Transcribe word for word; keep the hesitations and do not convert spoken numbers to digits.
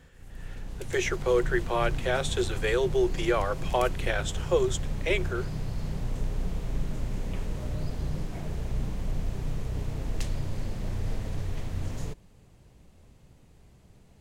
The Fisher Poetry Podcast is available via our podcast host, Anchor.